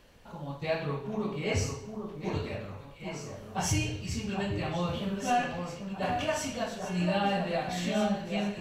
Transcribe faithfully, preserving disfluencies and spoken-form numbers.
como teatro puro que es, puro, puro teatro. Es. Así, y simplemente a modo ejemplar, las clásicas unidades de acción